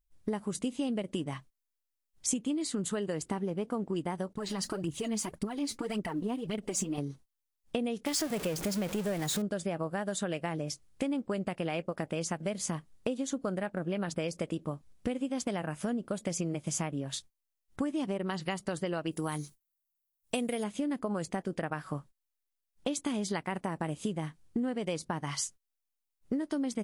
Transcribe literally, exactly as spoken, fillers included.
La justicia invertida. Si tienes un sueldo estable, ve con cuidado, pues las condiciones actuales pueden cambiar y verte sin él. En el caso de que estés metido en asuntos de abogados o legales, ten en cuenta que la época te es adversa, ello supondrá problemas de este tipo, pérdidas de la razón y costes innecesarios. Puede haber más gastos de lo habitual. En relación a cómo está tu trabajo. Esta es la carta aparecida, nueve de espadas. No tomes decisiones